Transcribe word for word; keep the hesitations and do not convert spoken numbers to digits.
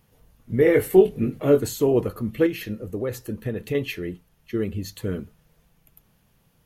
Mayor Fulton oversaw the completion of the Western Penitentiary during his term.